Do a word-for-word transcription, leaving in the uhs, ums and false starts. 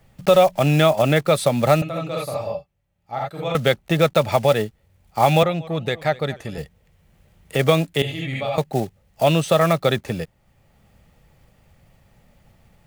ଭାରତର ଅନ୍ୟ ଅନେକ ସମ୍ଭ୍ରାନ୍ତଙ୍କ ସହ ଆକବର ବ୍ୟକ୍ତିଗତ ଭାବରେ ଆମରଙ୍କୁ ଦେଖା କରିଥିଲେ ଏବଂ ଏହି ବିବାହକୁ ଅନୁସରଣ କରିଥିଲେ ।